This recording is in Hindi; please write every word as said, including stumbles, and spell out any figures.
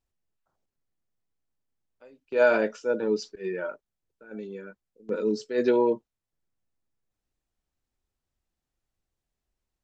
भाई क्या एक्शन है उस पे यार, पता नहीं यार उस पे जो